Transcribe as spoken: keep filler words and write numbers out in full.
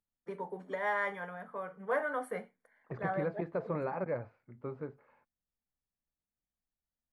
tipo cumpleaños, a lo mejor. Bueno, no sé, Es que la aquí las verdad. fiestas son largas, entonces